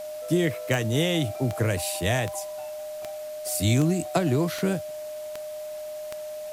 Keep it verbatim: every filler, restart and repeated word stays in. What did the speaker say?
тех коней укрощать. Силой Алеша